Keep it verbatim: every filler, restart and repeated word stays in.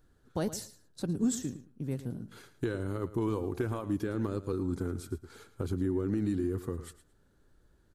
bredt sådan udsyn i virkeligheden? Ja, både og. Det har vi. Det er en meget bred uddannelse. Altså, vi er jo almindelige læger først.